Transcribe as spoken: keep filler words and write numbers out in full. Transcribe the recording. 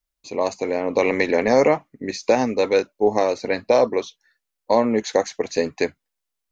sel aastal jäänud alla miljoni euro, mis tähendab, et puhas rentaablus on üks kaks protsenti.